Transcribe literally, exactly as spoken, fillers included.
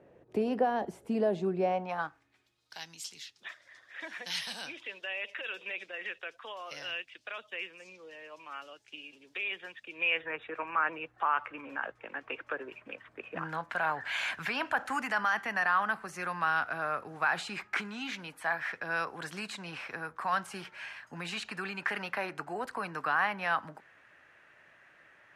tega stila življenja. Kaj misliš? Mislim, da je kar od nekdaj že tako, ja. Čeprav se izmenjujejo malo ti ljubezenski, nežnejši romani, pa kriminalke na teh prvih mestih. Ja. No prav. Vem pa tudi, da imate na Ravnah oziroma uh, v vaših knjižnicah uh, v različnih uh, koncih v Mežiški dolini kar nekaj dogodkov in dogajanja.